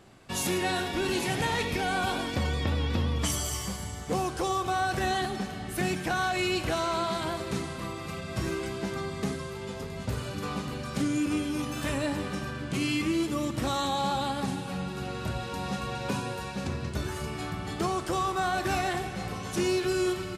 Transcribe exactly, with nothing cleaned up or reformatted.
知らんぷりじゃないか、どこまで世界が狂っているのか、どこまで自分